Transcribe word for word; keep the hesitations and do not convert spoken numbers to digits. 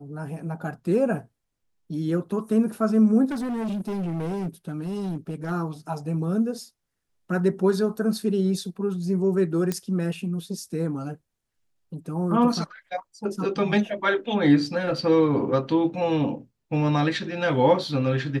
na, na carteira, e eu estou tendo que fazer muitas reuniões de entendimento também, pegar os, as demandas, para depois eu transferir isso para os desenvolvedores que mexem no sistema, né? Então, eu, Nossa, legal. Eu também trabalho com isso, né? Eu sou, eu atuo com, com analista de negócios, analista de